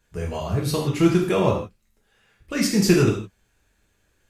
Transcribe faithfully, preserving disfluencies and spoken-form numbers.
their lives on the truth of God. Please consider the